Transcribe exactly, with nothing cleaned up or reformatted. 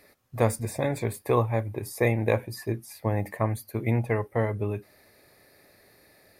Does the sensor still have the same deficits when it comes to interoperability?